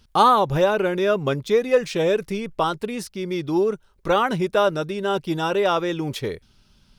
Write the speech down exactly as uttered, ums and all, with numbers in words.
આ અભયારણ્ય મંચેરિયલ શહેરથી પાંત્રીસ કિમી દૂર પ્રાણહિતા નદીના કિનારે આવેલું છે.